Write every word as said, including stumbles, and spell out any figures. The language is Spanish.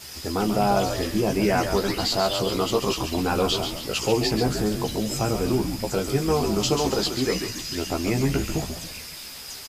Demandas del día a día pueden pasar sobre nosotros como una losa. Los hobbies emergen como un faro de luz, ofreciendo no solo un respiro, sino también un refugio.